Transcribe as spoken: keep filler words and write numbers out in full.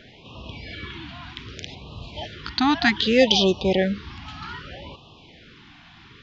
кто такие джиперы